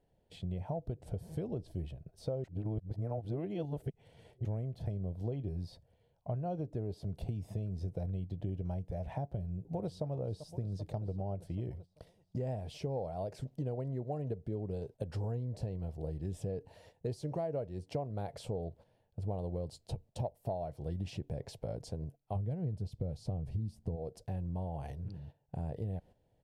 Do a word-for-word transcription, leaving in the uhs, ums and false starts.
you help it fulfill its vision. So, you know, there's already a dream team of leaders. I know that there are some key things that they need to do to make that happen. What are some of those things that come to mind for you? Yeah, sure, Alex. You know, when you're wanting to build a, a dream team of leaders, there, there's some great ideas. John Maxwell is one of the world's t- top five leadership experts, and I'm going to intersperse some of his thoughts and mine mm. uh, in our